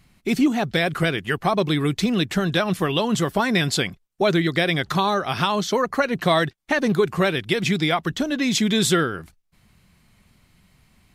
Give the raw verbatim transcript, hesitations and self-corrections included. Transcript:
If you have bad credit, you're probably routinely turned down for loans or financing. Whether you're getting a car, a house, or a credit card, having good credit gives you the opportunities you deserve.